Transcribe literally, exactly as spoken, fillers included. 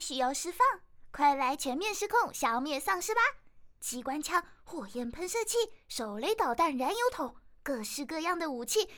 需要释放，快来全面失控消灭丧尸吧！机关枪、火焰喷射器、手雷导弹、燃油桶，各式各样的武器